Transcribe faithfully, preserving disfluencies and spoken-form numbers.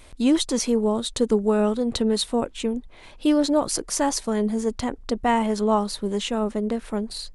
Used as he was to the world and to misfortune, he was not successful in his attempt to bear his loss with a show of indifference.